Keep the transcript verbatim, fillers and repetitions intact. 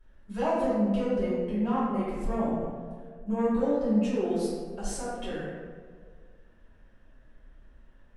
Velvet and gilding do not make a throne, nor gold and jewels a scepter.